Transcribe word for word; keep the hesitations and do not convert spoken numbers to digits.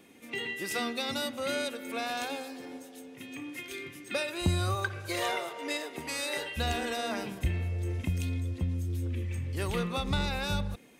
You're some kind of butterfly. Baby, you give me midnight. You whip up my apple.